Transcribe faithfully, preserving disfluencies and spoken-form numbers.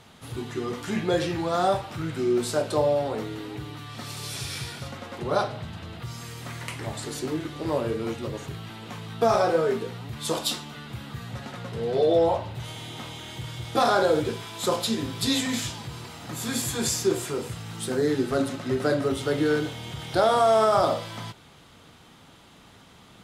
Donc euh, plus de magie noire, plus de Satan et voilà. Alors ça c'est nul, on enlève, je la refais. Paranoid, sorti. Oh. Paranoid, sorti le dix-huit. Vous savez, les vannes, les vannes Volkswagen. Putain.